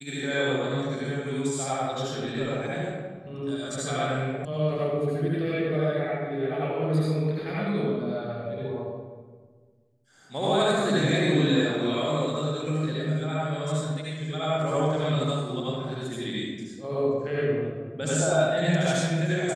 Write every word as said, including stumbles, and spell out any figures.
تيجي كده لو أنت كده كل يوم الساعة حداشر بالليل والّا حاجة، إمم. آآ مثلًا على آه، طب وفي البيت طيب بقى يعني هل عمرك مثلًا ممكن تحدد والّا إيه الوضع؟ ما هو بقى ضغط الجري وال والعُقلة والضغط ده كلّه في الأيام اللي بنلعب فيها مثلًا تيجي في الملعب تروّح تعمل ضغط وبطن وحديد في البيت. آه، حلو ده. بس أنت عشان ترجع